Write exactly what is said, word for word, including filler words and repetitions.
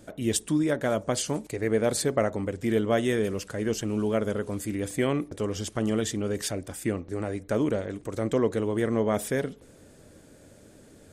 y estudia cada paso que debe darse para convertir el Valle de los Caídos en un lugar de reconciliación de todos los españoles y no de exaltación de una dictadura. Por tanto, lo que el gobierno va a hacer